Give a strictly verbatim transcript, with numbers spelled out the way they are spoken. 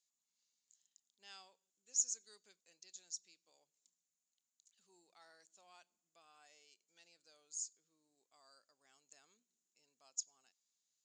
Now, this is a group of indigenous people who are thought by many of those who are around them in Botswana